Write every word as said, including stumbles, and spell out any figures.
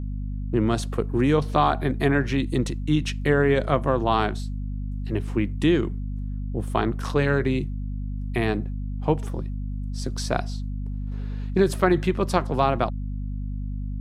We must put real thought and energy into each area of our lives. And if we do, we'll find clarity and, hopefully, success. You know, it's funny, people talk a lot about